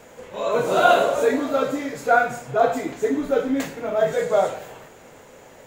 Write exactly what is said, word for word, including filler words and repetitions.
Sengu Dachi stands. Dachi. Sengu Dachi means, you know, right leg back.